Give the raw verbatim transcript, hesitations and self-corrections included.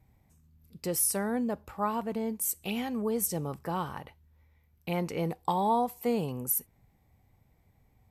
Discern the providence and wisdom of God, and in all things